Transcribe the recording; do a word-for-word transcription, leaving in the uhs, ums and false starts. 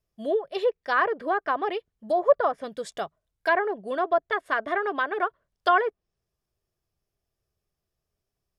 ମୁଁ ଏହି କାର୍ ଧୁଆ କାମରେ ବହୁତ ଅସନ୍ତୁଷ୍ଟ, କାରଣ ଗୁଣବତ୍ତା ସାଧାରଣ ମାନର ତଳେ